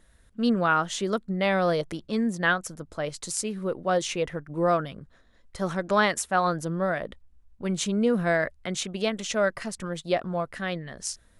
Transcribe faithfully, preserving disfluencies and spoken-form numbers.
Meanwhile, she looked narrowly at the ins and outs of the place to see who it was she had heard groaning, till her glance fell on Zumurrud, when she knew her, and she began to show her customers yet more kindness.